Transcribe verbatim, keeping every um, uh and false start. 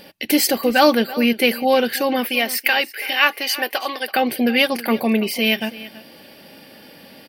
Het is toch geweldig hoe je tegenwoordig zomaar via Skype gratis met de andere kant van de wereld kan communiceren.